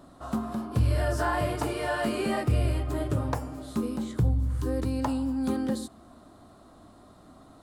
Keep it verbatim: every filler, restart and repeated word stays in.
Ihr seid hier, ihr geht mit uns. Ich rufe die Linien des